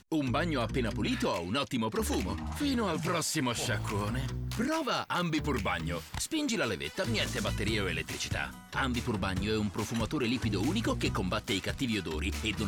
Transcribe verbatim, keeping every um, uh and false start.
Un bagno appena pulito ha un ottimo profumo. Fino al prossimo sciacquone. Prova Ambipur Bagno. Spingi la levetta, niente batterie o elettricità. Ambipur Bagno è un profumatore liquido unico che combatte i cattivi odori e